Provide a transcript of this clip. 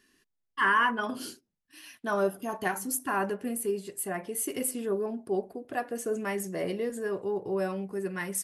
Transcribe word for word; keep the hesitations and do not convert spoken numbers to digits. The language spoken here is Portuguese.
Ah, não. Não, eu fiquei até assustada. Eu pensei, será que esse, esse jogo é um pouco para pessoas mais velhas ou, ou é uma coisa mais